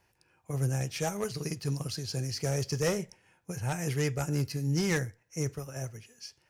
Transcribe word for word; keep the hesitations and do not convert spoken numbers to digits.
Overnight showers lead to mostly sunny skies today, with highs rebounding to near April averages.